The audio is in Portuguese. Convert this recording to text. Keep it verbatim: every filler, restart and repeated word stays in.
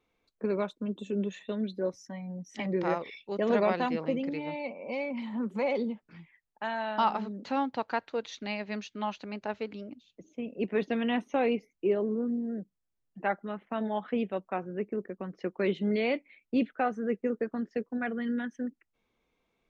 Porque eu gosto muito dos, dos filmes dele, sem, sem dúvida. Epá, o Ele agora trabalho está um dele é bocadinho incrível. é, é velho. Ah, Ahm, então toca a todos, né? Vemos de nós também estar velhinhas. sim, e depois também não é só isso. Ele hum, está com uma fama horrível por causa daquilo que aconteceu com a ex-mulher e por causa daquilo que aconteceu com o Marilyn Manson,